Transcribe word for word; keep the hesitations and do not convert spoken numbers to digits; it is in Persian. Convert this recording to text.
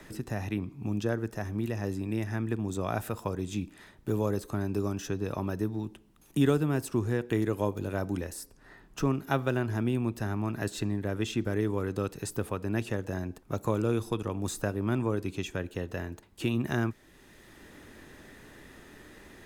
تحریم منجر به تحمیل هزینه حمل مضاعف خارجی به وارد کنندگان شده آمده بود؟ ایراد مطروحه غیر قابل قبول است، چون اولا همه متهمان از چنین روشی برای واردات استفاده نکردند و کالای خود را مستقیما وارد کشور کردند که این امر